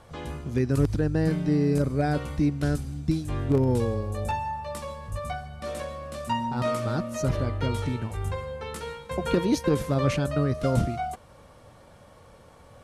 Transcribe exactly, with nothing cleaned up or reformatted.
Vedono i tremendi ratti mandingo. Ammazza Fraccaltino. O che ha visto e fava c'hanno i topi.